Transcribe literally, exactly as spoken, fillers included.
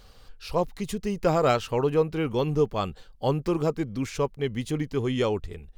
সব কিছুতেই তাঁহারা ষড়যন্ত্রের গন্ধ পান, অন্তর্ঘাতের দুঃস্বপ্নে বিচলিত হইয়া ওঠেন